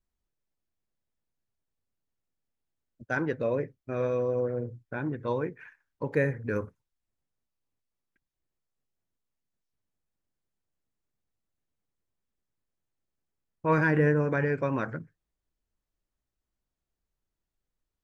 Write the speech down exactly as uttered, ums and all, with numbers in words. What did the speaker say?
tám giờ tối. ờ, tám giờ tối, ok, được. Thôi hai đê thôi, ba đê coi mệt lắm.